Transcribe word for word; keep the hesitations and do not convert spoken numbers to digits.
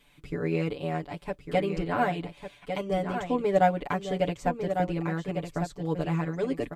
period, and I kept period, getting denied, and, getting and then denied. They told me that I would actually get accepted for the American Express school, that I had a really good